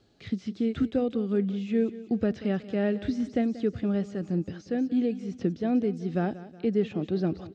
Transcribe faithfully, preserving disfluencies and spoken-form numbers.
Critiquer tout ordre religieux ou patriarcal, tout système qui opprimerait certaines personnes, il existe bien des divas et des chanteuses importantes.